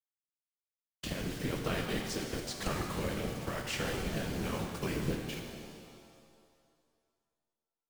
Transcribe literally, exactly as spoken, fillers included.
Canfield line exhibits conchoidal fracturing and no cleavage.